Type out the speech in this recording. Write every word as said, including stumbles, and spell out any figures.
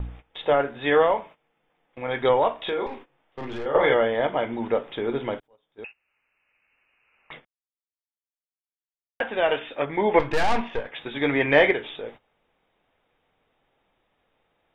start at zero. I'm going to go up two from zero. Here I am. I've moved up two. This is my plus two. After that, it's a move of down six. This is going to be a negative six.